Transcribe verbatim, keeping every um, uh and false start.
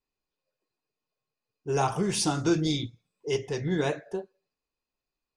La rue Saint-Denis était muette.